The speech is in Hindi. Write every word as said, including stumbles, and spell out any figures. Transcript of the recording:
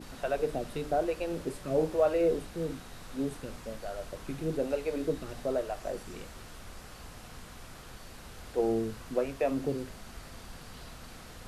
मसाला के हिसाब से ही था, लेकिन स्काउट वाले उसको यूज़ करते हैं ज़्यादातर क्योंकि वो जंगल के बिल्कुल पास वाला इलाका है इसलिए। तो वहीं पे हमको